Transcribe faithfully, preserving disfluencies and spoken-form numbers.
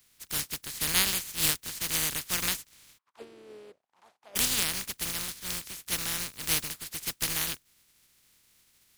constitucionales y otra serie de reformas eh, buscarían que tengamos un sistema de justicia penal